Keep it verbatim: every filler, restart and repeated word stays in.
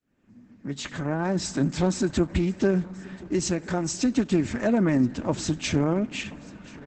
which Christ entrusted to Peter, is a constitutive element of the Church,